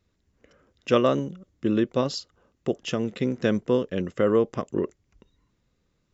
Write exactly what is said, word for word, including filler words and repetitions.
Jalan Belibas Po Chiak Keng Temple and Farrer Park Road